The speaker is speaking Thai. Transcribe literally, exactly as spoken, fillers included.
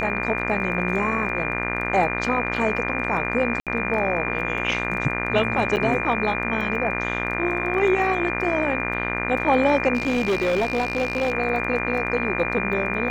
การคบกันเนี่ยมันยากอย่างแอบชอบใครก็ต้องฝากเพื่อนไปบอกอย่างงี้ แล้วกว่าจะได้ความรักมานี่แบบโอ้ยยากเหลือเกิน แล้วพอเลิกกันทีเดี๋ยวเดี๋ยวรักๆเลิกๆรักๆเลิกๆก็อยู่กับคนเดิมนั่นแหละ